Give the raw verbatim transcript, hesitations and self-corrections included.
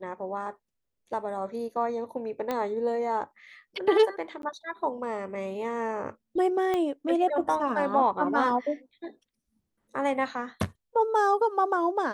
นะเพราะว่าลาบราดอร์พี่ก็ยังคงมีปัญหาอยู่เลยอ่ะมันน่าจะเป็นธรรมชาติของหมาไหมอ่ะไม่ไม่ไม่ได้ปรึกษาเคยบอกอะว่าอะไรนะคะมาเมาส์กับมาเมาส์หมา